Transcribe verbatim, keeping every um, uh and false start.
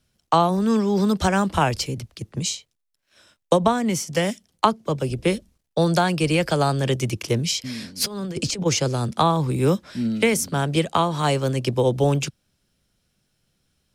Ahu'nun ruhunu paramparça edip gitmiş. Babaannesi de akbaba gibi ondan geriye kalanları didiklemiş. Hmm. Sonunda içi boşalan Ahu'yu hmm. resmen bir av hayvanı gibi o boncuk